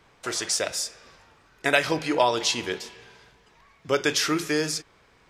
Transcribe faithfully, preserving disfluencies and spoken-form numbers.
for success. And I hope you all achieve it. But the truth is,